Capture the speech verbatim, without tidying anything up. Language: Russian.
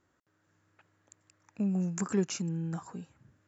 выключи на хуй